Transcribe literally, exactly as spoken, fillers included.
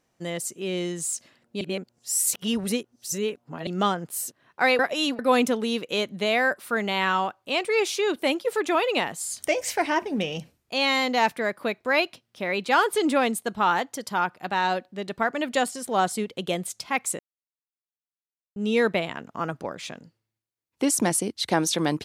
this is, you know, months. All right, we're going to leave it there for now. Andrea Hsu, thank you for joining us. Thanks for having me. And after a quick break, Carrie Johnson joins the pod to talk about the Department of Justice lawsuit against Texas. Near ban on abortion. This message comes from N P R.